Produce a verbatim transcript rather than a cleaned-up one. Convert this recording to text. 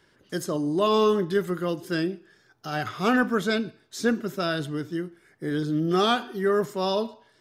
It's a long, difficult thing. I one hundred percent sympathize with you. It is not your fault.